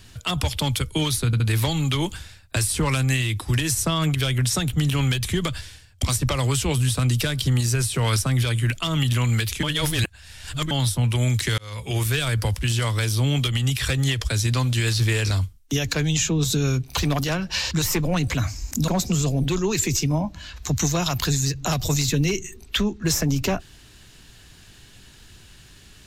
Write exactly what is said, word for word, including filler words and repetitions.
Importante hausse des ventes d'eau. Sur l'année écoulée, cinq virgule cinq millions de mètres cubes. Principale ressource du syndicat qui misait sur cinq virgule un millions de mètres cubes. Ils sont donc au vert et pour plusieurs raisons. Dominique Régnier, présidente du S V L. Il y a quand même une chose primordiale, le Cébron est plein. Donc nous aurons de l'eau effectivement pour pouvoir approvisionner tout le syndicat.